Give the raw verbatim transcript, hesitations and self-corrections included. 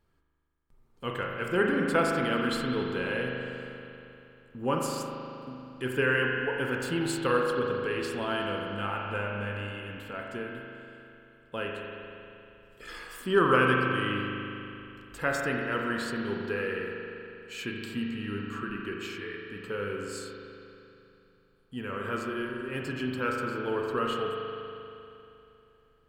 Okay, if they're doing testing every single day, once if they're if a team starts with a baseline of not that many infected, like theoretically, testing every single day should keep you in pretty good shape because you know it has an antigen test has a lower threshold